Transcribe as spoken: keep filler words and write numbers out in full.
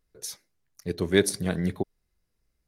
Je to věc někoho